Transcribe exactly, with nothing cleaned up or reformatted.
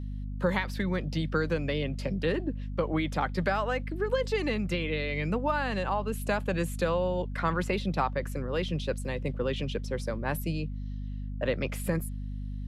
perhaps we went deeper than they intended, but we talked about like religion and dating and the one and all this stuff that is still conversation topics in relationships. And I think relationships are so messy that it makes sense.